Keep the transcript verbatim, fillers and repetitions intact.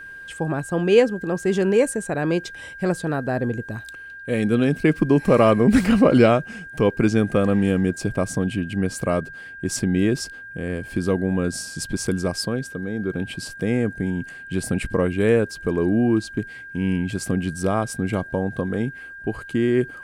de formação, mesmo que não seja necessariamente relacionada à área militar? É, ainda não entrei para o doutorado, não tenho que avaliar. Estou apresentando a minha, minha dissertação de, de mestrado esse mês. É, fiz algumas especializações também durante esse tempo, em gestão de projetos pela U S P, em gestão de desastres no Japão também, porque